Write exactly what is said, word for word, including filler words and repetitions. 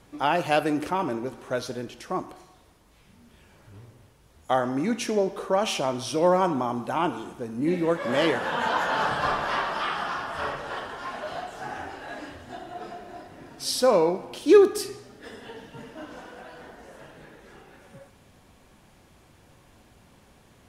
I have in common with President Trump. Our mutual crush on Zoran Mamdani, the New York mayor. So cute.